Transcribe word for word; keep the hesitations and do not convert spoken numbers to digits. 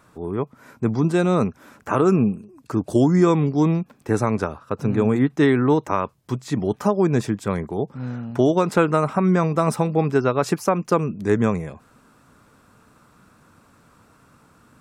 거고요. 근데 문제는 다른 그 고위험군 대상자 같은 음. 경우에 일 대 일로 다 붙지 못하고 있는 실정이고 음. 보호관찰단 한 명당 성범죄자가 십삼 점 사 명이에요.